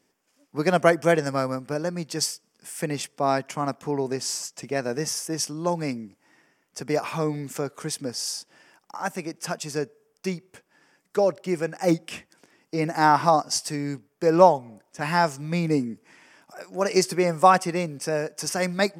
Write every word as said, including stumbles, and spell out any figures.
We're going to break bread in a moment, but let me just finish by trying to pull all this together. This, this longing to be at home for Christmas, I think it touches a deep God-given ache in our hearts to belong, to have meaning. What it is to be invited in, to, to say, make